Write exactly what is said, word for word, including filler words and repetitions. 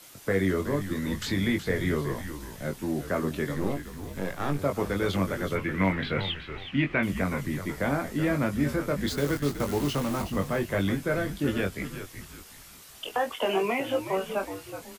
περίοδο, την υψηλή περίοδο ε, του καλοκαιριού, ε, αν τα αποτελέσματα κατά τη γνώμη σας ήταν ικανοποιητικά ή αν αντίθετα πιστεύετε ότι θα μπορούσαμε να έχουμε πάει καλύτερα και γιατί? Κοιτάξτε, νομίζω πως